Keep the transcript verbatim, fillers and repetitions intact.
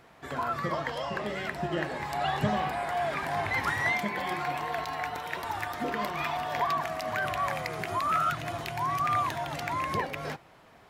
Guys, come on, put your hands together. Come on. That's amazing. Come on.